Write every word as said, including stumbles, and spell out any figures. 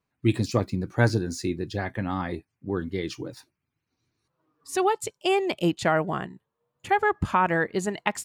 reconstructing the presidency that Jack and I were engaged with. So what's in H R one? Trevor Potter is an ex